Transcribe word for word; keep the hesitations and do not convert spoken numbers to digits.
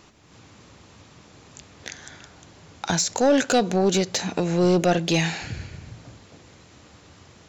а сколько будет в выборге